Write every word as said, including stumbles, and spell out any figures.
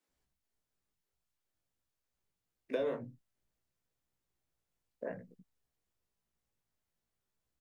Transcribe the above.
Değil mi? Yani